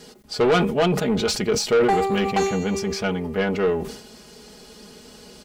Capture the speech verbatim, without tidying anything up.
So one, one thing just to get started with making convincing sounding banjo